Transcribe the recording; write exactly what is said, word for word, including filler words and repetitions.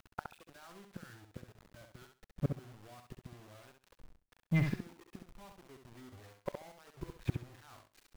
shall now return to the professor, who walked as he was. You see, it's impossible to read here, for all my books are in the house.